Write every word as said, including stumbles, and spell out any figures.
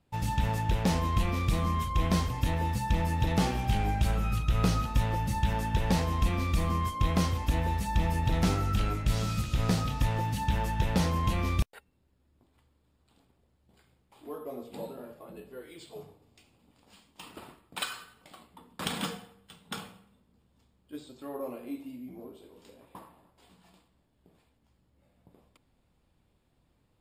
Work on this welder, I find it very useful. Just to throw it on an A T V motorcycle jack.